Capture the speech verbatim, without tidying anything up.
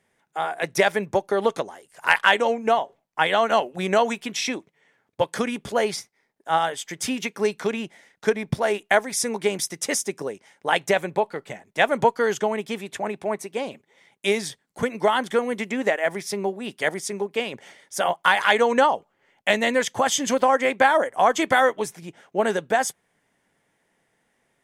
uh, a Devin Booker lookalike. I, I don't know. I don't know. We know he can shoot. But could he play uh, strategically? Could he could he play every single game statistically like Devin Booker can? Devin Booker is going to give you twenty points a game. Is Quentin Grimes going to do that every single week, every single game? So I, I don't know. And then there's questions with R J Barrett. R J Barrett was the one of the best